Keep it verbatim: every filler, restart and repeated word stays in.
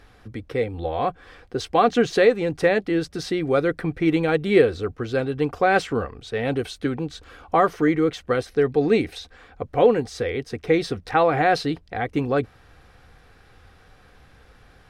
became law. The sponsors say the intent is to see whether competing ideas are presented in classrooms and if students are free to express their beliefs. Opponents say it's a case of Tallahassee acting like